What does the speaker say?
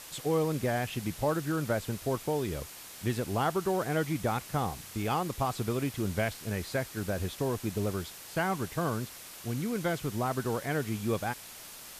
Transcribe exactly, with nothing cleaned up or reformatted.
Oil and gas should be part of your investment portfolio. Visit Labrador Energy dot com. Beyond the possibility to invest in a sector that historically delivers sound returns, when you invest with Labrador Energy, you have access